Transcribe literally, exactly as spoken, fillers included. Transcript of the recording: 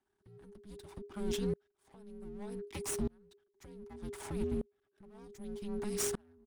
and the beautiful Persian, finding the wine excellent, drank of it freely, and while drinking they sang.